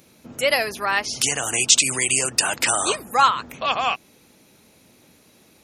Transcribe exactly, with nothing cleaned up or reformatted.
Dittos, Rush. Get on H D radio dot com. You rock.